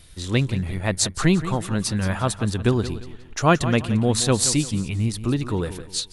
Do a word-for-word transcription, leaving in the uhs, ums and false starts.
Lincoln, who had supreme confidence in her husband's ability, tried to make him more self-seeking in his political efforts.